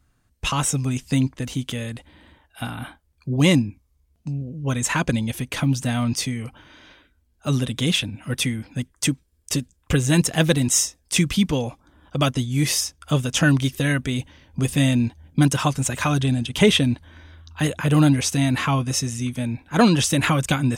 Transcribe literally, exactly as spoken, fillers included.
possibly think that he could uh, win what is happening if it comes down to a litigation or to like to to present evidence to people about the use of the term geek therapy within mental health and psychology and education. I, I don't understand how this is even, I don't understand how it's gotten this